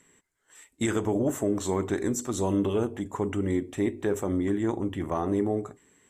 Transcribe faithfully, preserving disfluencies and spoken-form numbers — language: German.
Ihre Berufung sollte insbesondere die Kontinuität der Familie und die Wahrnehmung